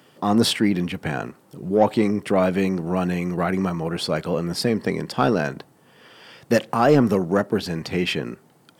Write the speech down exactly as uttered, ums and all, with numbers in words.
on the street in Japan, walking, driving, running, riding my motorcycle, and the same thing in Thailand, that I am the representation